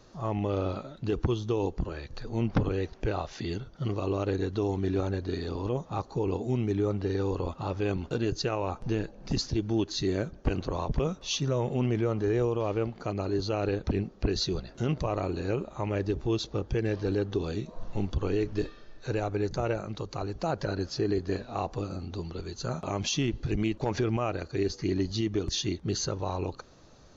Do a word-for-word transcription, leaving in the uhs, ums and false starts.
Am depus două proiecte. Un proiect pe AFIR în valoare de două milioane de euro. Acolo un milion de euro avem rețeaua de distribuție pentru apă și la un milion de euro avem canalizare prin presiune. În paralel am mai depus pe P N D L doi un proiect de reabilitarea în totalitate a rețelei de apă în Dumbrăvița. Am și primit confirmarea că este eligibil și mi se va aloca